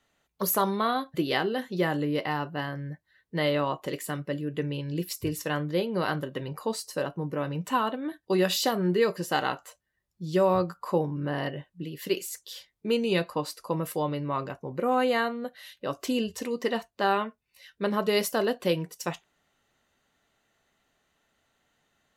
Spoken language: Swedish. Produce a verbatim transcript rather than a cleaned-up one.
Och samma del gäller ju även när jag till exempel gjorde min livsstilsförändring och ändrade min kost för att må bra i min tarm. Och jag kände ju också så här att jag kommer bli frisk. Min nya kost kommer få min mage att må bra igen. Jag har tilltro till detta. Men hade jag istället tänkt tvärtom